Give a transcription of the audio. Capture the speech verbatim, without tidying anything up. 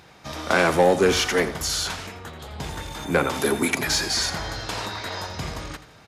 I have all their strengths, none of their weaknesses.